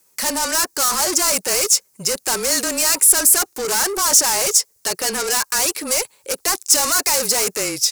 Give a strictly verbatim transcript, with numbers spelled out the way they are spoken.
खन हमरा कहल जाइत अछि जे तमिल दुनियाक सबसँ पुरान भाषा अछि तखन हमरा आँखि में एकटा चमक आबि जाइत अछि।